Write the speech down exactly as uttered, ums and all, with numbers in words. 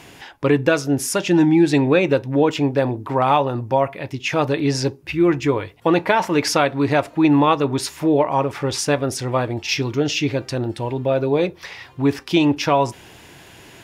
But it does in such an amusing way that watching them growl and bark at each other is a pure joy. On the Catholic side, we have Queen Mother with four out of her seven surviving children. She had ten in total, by the way, with King Charles